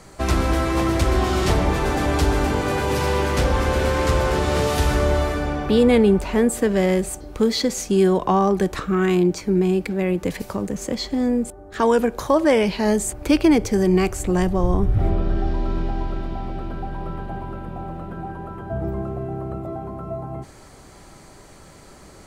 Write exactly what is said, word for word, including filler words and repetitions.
Being an intensivist pushes you all the time to make very difficult decisions. However, COVID has taken it to the next level.